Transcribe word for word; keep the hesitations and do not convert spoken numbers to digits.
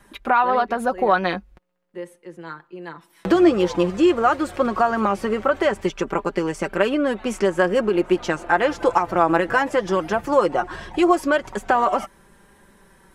правила та закони. До нинішніх дій владу спонукали масові протести, що прокотилися країною після загибелі під час арешту афроамериканця Джорджа Флойда. Його смерть стала останньою